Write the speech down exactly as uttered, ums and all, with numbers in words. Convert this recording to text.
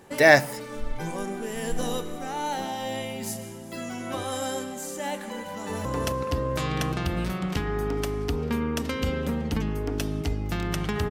Death.